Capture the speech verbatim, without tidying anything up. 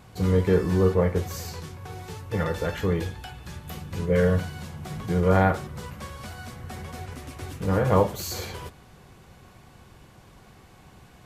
to make it look like it's, you know, it's actually there. Do that. You know, it helps.